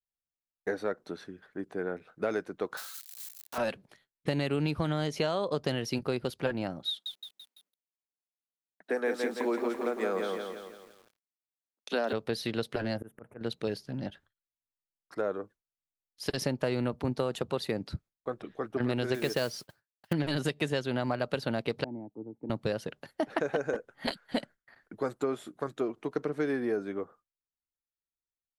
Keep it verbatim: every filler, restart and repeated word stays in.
Exacto, sí, literal. Dale, te toca. A ver, ¿tener un hijo no deseado o tener cinco hijos planeados? Tener cinco hijos planeados. Claro, pues si los planeas es porque los puedes tener. Claro. Sesenta y uno punto ocho por ciento. ¿Cuánto, cuál tú Al menos de que preferirías? seas, al menos de que seas una mala persona que planea cosas que no puede hacer. ¿Cuántos, cuánto, tú qué preferirías, digo?